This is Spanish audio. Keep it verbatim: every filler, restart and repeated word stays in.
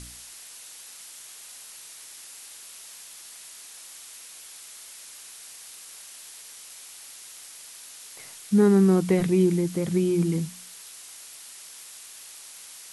No, no, no, terrible, terrible.